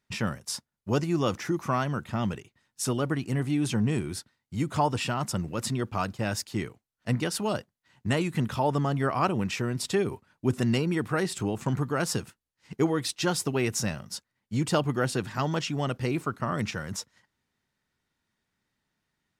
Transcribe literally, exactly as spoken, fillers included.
Insurance. Whether you love true crime or comedy, celebrity interviews or news, you call the shots on what's in your podcast queue. And guess what? Now you can call them on your auto insurance too with the Name Your Price tool from Progressive. It works just the way it sounds. You tell Progressive how much you want to pay for car insurance.